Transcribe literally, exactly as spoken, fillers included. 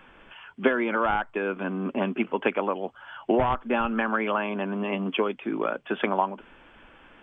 very interactive, and, and people take a little walk down memory lane and, and enjoy to uh, to sing along with it.